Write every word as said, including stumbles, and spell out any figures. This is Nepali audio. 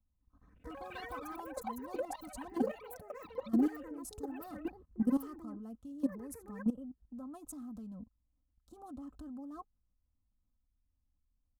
कृपया आराम छैन जस्तो छ नि। हामी आफ्नो स्टोरमा ग्राहकहरूलाई केही होस् भन्ने एकदमै चाहदैनौँ। के म डाक्टर बोलाऊ?